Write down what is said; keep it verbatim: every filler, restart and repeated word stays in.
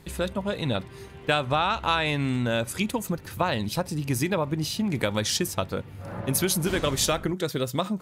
vielleicht noch erinnert. Da war ein äh, Friedhof mit Quallen. Ich hatte die gesehen, aber bin nicht hingegangen, weil ich Schiss hatte. Inzwischen sind wir, glaube ich, stark genug, dass wir das machen